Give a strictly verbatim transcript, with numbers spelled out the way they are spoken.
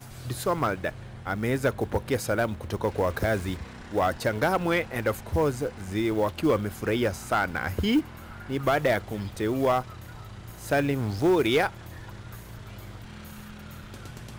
Disomald ameweza kupokea salamu kutoka kwa wakazi wa Changamwe and of course zi wakiwa wamefurahia sana. Hii ni baada ya kumteua Salim Mvurya